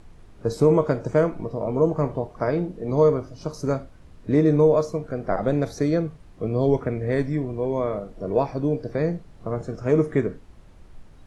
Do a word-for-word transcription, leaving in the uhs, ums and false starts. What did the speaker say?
بس هما كان تفاهم عمرهم ما كانوا متوقعين ان هو يبقى الشخص ده. ليه؟ لان هو اصلا كان تعبان نفسيا، وان هو كان هادي، وان هو لوحده، انت فاهم، فما كانش متخيله في كده.